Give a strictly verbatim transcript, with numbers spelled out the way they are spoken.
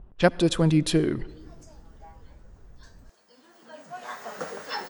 Chapter twenty-two.